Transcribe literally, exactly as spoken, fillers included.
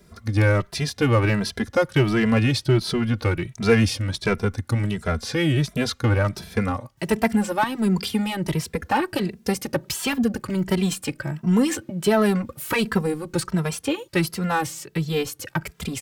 где артисты во время спектакля взаимодействуют с аудиторией. В зависимости от этой коммуникации есть несколько вариантов финала. Это так называемый мокюментари спектакль, то есть это псевдодокументалистика. Мы делаем фейковый выпуск новостей, то есть у нас есть актриса,